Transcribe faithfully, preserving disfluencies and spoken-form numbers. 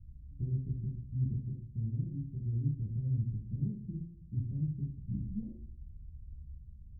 Только Шекспира под столом и по главе театральной постановки, и сам Шекспир.